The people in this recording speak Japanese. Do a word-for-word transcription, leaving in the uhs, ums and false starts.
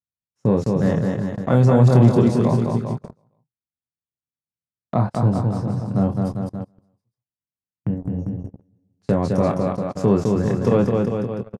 そうですね。あゆみさんは一人一人ですか？あ、そうなんですね。なるほど。うんうんうん。じゃあまた、そうですね。どうやって